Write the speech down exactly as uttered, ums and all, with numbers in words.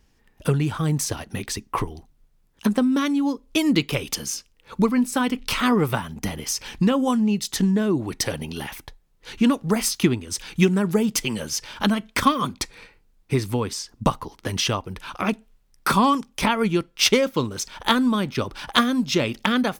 Only hindsight makes it cruel. And the manual indicators. We're inside a caravan, Dennis. No one needs to know we're turning left. You're not rescuing us, you're narrating us, and I can't. His voice buckled, then sharpened. I can't carry your cheerfulness, and my job, and Jade, and a